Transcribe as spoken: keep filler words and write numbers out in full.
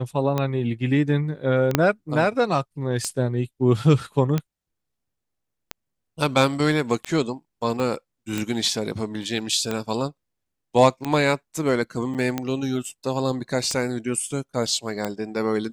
falan hani ilgiliydin. Ee, ner Ha. nereden aklına esti yani ilk bu konu? Ha, ben böyle bakıyordum bana düzgün işler yapabileceğim işlere falan. Bu aklıma yattı böyle kabin memurluğunu YouTube'da falan birkaç tane videosu karşıma geldiğinde böyle